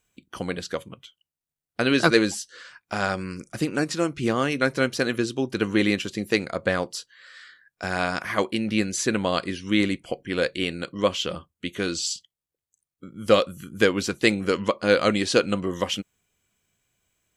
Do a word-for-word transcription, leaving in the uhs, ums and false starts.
communist government. And there was, okay. there was, um, I think ninety-nine P I, ninety-nine percent Invisible, did a really interesting thing about uh, how Indian cinema is really popular in Russia because the, there was a thing that uh, only a certain number of Russian